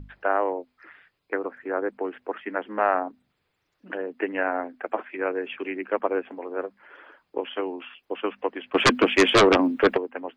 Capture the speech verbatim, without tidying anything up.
está o que a velocidade, pois, por si mesma eh, teña capacidade xurídica para desenvolver os seus, os seus propios proxectos, e ese é un reto que temos